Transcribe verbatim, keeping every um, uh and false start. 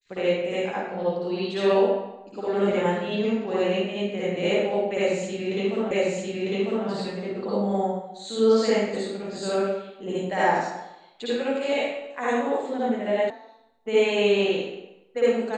frente a como tú y yo y como los demás niños pueden entender o percibir la infor- percibir la información que tú como su docente, su profesor, les das. Yo creo que algo fundamental de, de buscar